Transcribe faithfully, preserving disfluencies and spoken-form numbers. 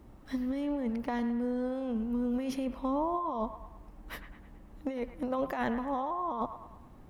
มันไม่เหมือนกันมึงมึงไม่ใช่พ่อเด็กมันต้องการพ่อ